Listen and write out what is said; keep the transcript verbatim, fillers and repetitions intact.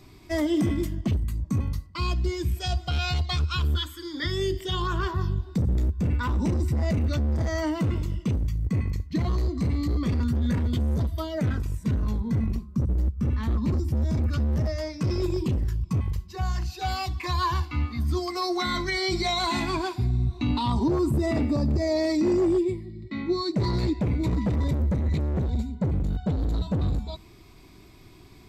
Addis Ababa assassinator. Who said good day? Jungle man and suffer a sound. Who said good day? Joshua, the Zulu warrior. Who said good day? Would you, would you?